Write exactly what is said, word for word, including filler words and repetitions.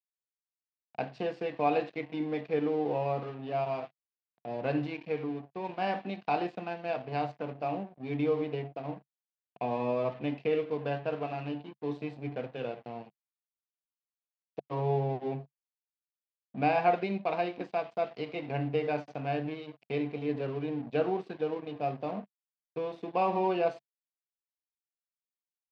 अच्छे से कॉलेज की टीम में खेलूँ और या अ, रणजी खेलूँ, तो मैं अपनी खाली समय में अभ्यास करता हूँ, वीडियो भी देखता हूँ और अपने खेल को बेहतर बनाने की कोशिश भी करते रहता हूँ। तो मैं हर दिन पढ़ाई के साथ-साथ एक एक घंटे का समय भी खेल के लिए ज़रूरी ज़रूर से ज़रूर निकालता हूँ। तो सुबह हो या